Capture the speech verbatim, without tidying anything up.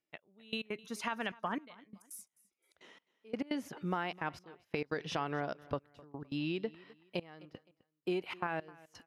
we just have an abundance. It is my absolute favorite genre of book to read, and it has